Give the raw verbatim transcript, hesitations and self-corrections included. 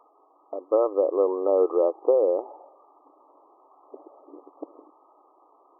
above that little node right there.